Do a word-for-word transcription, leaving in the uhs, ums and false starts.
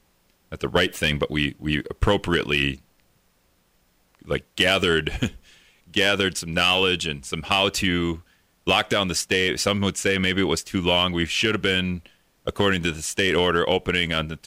at the right thing, but we, we appropriately like gathered gathered some knowledge and some how to lock down the state. Some would say maybe it was too long. We should have been, according to the state order, opening on the